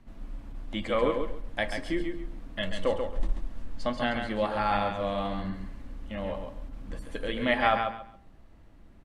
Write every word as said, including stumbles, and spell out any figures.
decode, execute, and store. Sometimes you will have, um, you know, the th you may have